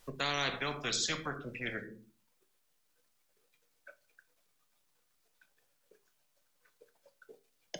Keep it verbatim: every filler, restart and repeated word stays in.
I thought I built a supercomputer.